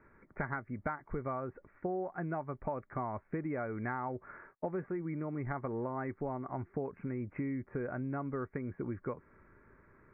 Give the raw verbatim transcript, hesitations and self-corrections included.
to have you back with us for another podcast video. Now, obviously we normally have a live one. Unfortunately, due to a number of things that we've got